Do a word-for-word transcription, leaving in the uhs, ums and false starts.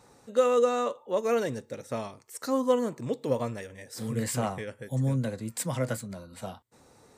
側がわからないんだったらさ、使う側なんてもっとわかんないよね。それさ、思うんだけど、いつも腹立つんだけどさ、